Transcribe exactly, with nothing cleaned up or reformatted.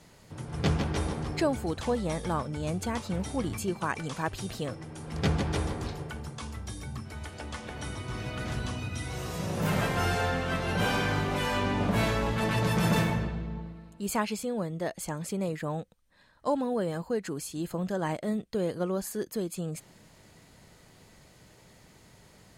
政府拖延老年家庭护理计划引发批评。以下是新闻的详细内容。欧盟委员会主席冯德莱恩对俄罗斯最近